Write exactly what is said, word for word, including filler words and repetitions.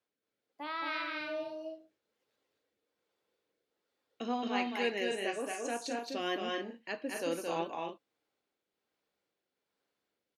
Bye. Oh my, oh my goodness, goodness, that was, that was such, such a fun, fun episode, episode of all. all